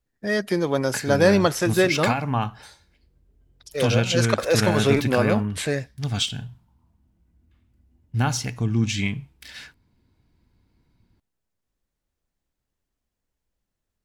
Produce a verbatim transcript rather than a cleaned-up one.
E, tiene buenas. La de które, Animal no Cell cóż, Zelda. karma, Nie, to no, jest, rzeczy, ko- jest como które su himno, ¿no? dotykają, Sí. no właśnie, nas jako ludzi.